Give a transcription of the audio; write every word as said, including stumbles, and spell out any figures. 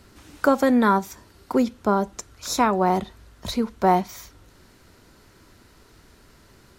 Gofynnodd, gwybod, llawer, rhywbeth.